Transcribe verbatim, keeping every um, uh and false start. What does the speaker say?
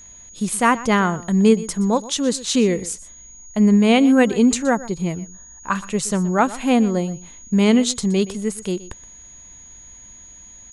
He sat down amid tumultuous cheers, and the man who had interrupted him, after some rough handling, managed to make his escape.